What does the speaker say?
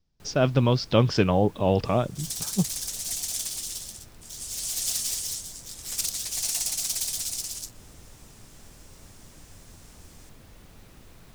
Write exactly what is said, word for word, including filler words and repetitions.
have the most dunks in all all time.